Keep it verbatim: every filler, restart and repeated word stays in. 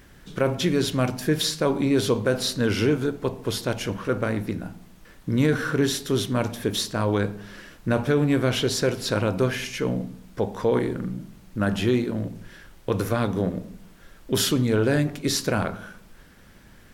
prawdziwie zmartwychwstał i jest obecny, żywy pod postacią chleba i wina. Niech Chrystus zmartwychwstały napełni wasze serca radością, pokojem, nadzieją, odwagą, usunie lęk i strach.